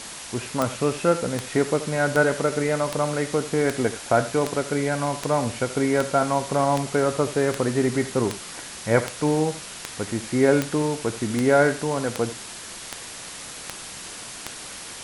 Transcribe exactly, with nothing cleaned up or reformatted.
ઉષ્માશોષક અને ક્ષેપકને આધારે પ્રક્રિયાનો ક્રમ લખ્યો છે, એટલે સાચો પ્રક્રિયાનો ક્રમ સક્રિયતાનો ક્રમ કયો થશે? ફરીથી રિપીટ કરું, એફ ટુ, પછી સી એલ ટુ, પછી બી આર ટુ અને પછી